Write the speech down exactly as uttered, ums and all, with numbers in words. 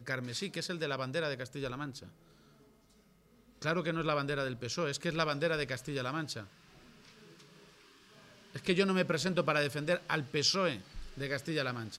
carmesí, que es el de la bandera de Castilla-La Mancha. Claro que no es la bandera del P S O E, es que es la bandera de Castilla-La Mancha. Es que yo no me presento para defender al P S O E de Castilla-La Mancha.